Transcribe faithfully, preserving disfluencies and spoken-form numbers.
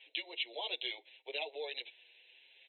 do what you want to do without worrying if